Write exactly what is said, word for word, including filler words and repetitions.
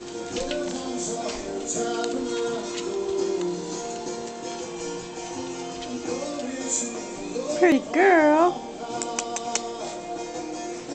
Pretty girl.